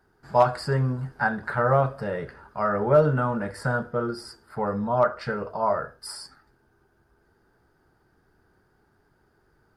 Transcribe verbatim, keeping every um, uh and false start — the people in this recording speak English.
Boxing and karate are well-known examples for martial arts.